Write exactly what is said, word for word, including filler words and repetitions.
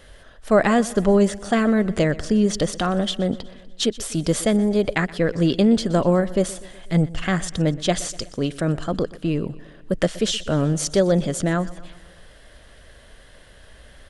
For as the boys clamored their pleased astonishment, Gypsy descended accurately into the orifice and passed majestically from public view, with the fishbone still in his mouth.